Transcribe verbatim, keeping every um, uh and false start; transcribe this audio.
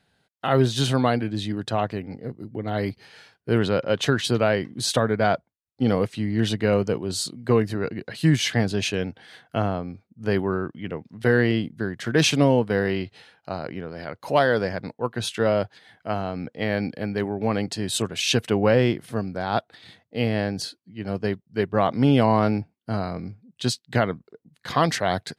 I was just reminded as you were talking, when I, there was a, a church that I started at, you know, a few years ago that was going through a, a huge transition. Um, they were, you know, very, very traditional, very, uh, you know, they had a choir, they had an orchestra, um, and, and they were wanting to sort of shift away from that. And, you know, they, they brought me on, um, just kind of contract